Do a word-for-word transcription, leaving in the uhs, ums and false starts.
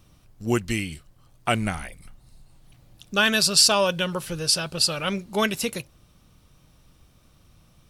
would be a nine. Nine is a solid number for this episode. I'm going to take a